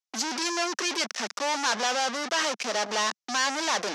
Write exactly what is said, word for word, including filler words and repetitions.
जुदि नों क्रेडिट कार्डखौ माब्लाबाबो बाहायफेराब्ला, मानो लादों?